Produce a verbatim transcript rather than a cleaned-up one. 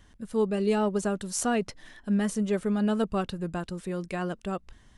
Before Belial was out of sight, a messenger from another part of the battlefield galloped up.